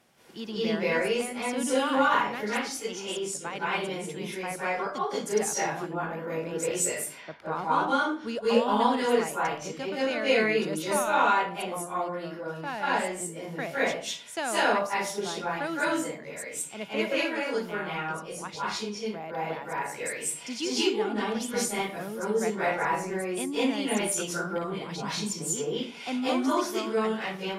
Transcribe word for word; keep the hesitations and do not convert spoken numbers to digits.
Eating, Eating berries, and, and so do I. For not just the taste, the vitamins, nutrients, fiber, all the good stuff we want on a regular basis. The problem? We all know what it's like to pick up a berry you just bought and it's already growing fuzz in the fridge. So I switched to buying frozen berries. And if the favorite I look for now is Washington red raspberries. Did you know ninety percent of frozen red raspberries in the United States are grown in Washington State? And mostly grown on family